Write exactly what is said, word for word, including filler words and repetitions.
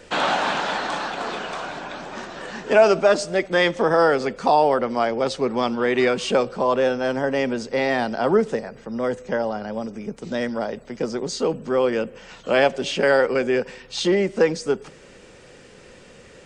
You know, the best nickname for her is a caller to my Westwood One radio show called in, and her name is Ann, uh, Ruth Ann from North Carolina. I wanted to get the name right because it was so brilliant that I have to share it with you. She thinks that